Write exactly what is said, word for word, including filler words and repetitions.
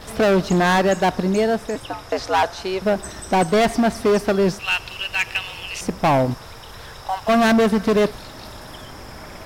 extraordinária da primeira sessão legislativa da décima sexta legislatura da Câmara Municipal. Compõe a mesa diretora